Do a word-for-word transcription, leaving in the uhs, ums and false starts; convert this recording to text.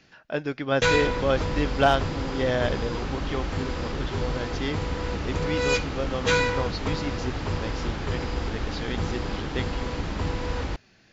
un documentaire des blagues où il y a des robots qui ont pris le contrôle du monde entier. Et puis donc il va dans le dans ce bus, il disait tout, merci. Une question, il disait tout, je t'ai